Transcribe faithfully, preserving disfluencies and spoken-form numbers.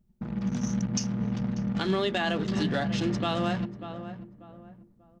I'm really bad at with the directions, by the way.